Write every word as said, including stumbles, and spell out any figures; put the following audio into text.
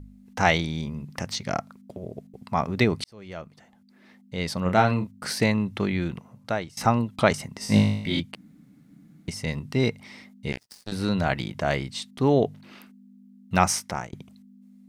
隊員たちがこう、まあ、腕を競い合うみたいな、えー、そのランク戦というのだいさんかい戦ですね。ピーケー 戦で、えー、鈴成大地と那須隊